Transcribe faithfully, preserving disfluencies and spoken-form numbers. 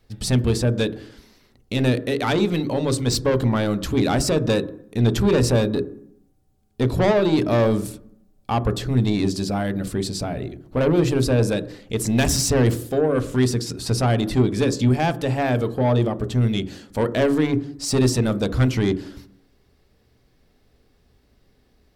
simply said that in a, I even almost misspoke in my own tweet. I said that, in the tweet I said, equality of opportunity is desired in a free society. What I really should have said is that it's necessary for a free society to exist. You have to have equality of opportunity for every citizen of the country.